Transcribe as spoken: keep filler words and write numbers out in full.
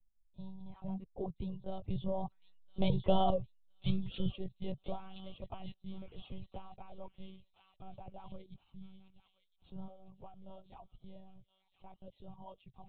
嗯，好像是固定着，比如说每个每个学阶段、每个班级、每个学校，大家都可以，嗯，大家会一起吃喝玩乐聊天，下课之后去旁